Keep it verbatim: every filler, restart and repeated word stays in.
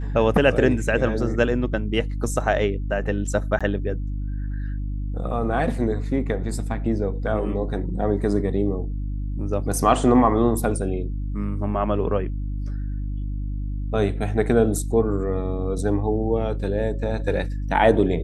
هو طلع ترند طيب ساعتها المسلسل ده يعني، لانه كان بيحكي قصه حقيقيه بتاعت السفاح اللي بجد. اه انا عارف ان في كان في سفاح جيزه وبتاع، وان هو امم. كان عامل كذا جريمه و... بالظبط. بس ما اعرفش ان هم عملوا له مسلسل يعني. امم هم عملوا قريب. طيب احنا كده السكور آه، زي ما هو تلاتة تلاتة تعادل يعني.